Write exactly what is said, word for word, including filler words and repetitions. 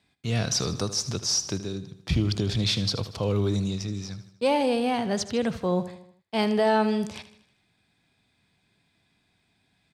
Yeah, so that's that's the, the pure definitions of power within the asceticism. Yeah, yeah, yeah. That's beautiful. And um,